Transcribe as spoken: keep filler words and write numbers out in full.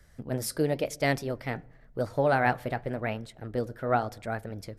When the schooner gets down to your camp, we'll haul our outfit up in the range and build a corral to drive them into.